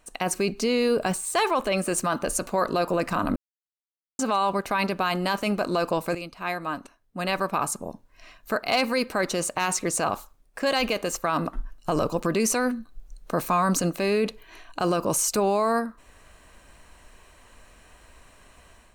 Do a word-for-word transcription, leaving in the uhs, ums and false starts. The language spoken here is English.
as we do uh, several things this month that support local economy. First of all, we're trying to buy nothing but local for the entire month, whenever possible. For every purchase, ask yourself, could I get this from a local producer for farms and food, a local store,